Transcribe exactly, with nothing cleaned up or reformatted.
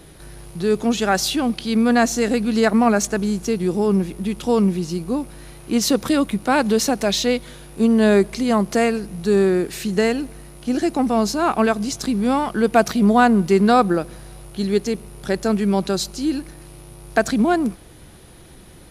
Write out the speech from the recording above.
de conjuration qui menaçait régulièrement la stabilité du, Rhône, du trône wisigoth, il se préoccupa de s'attacher une clientèle de fidèles qu'il récompensa en leur distribuant le patrimoine des nobles qui lui étaient prétendument hostiles, patrimoine